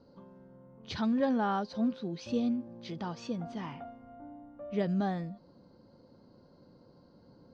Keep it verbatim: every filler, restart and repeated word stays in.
承认了从祖先直到现在，人们